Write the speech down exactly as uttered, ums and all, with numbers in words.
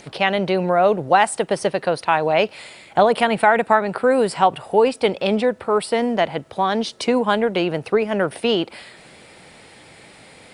Cannon-Doom Road, west of Pacific Coast Highway. L A County Fire Department crews helped hoist an injured person that had plunged two hundred to even three hundred feet.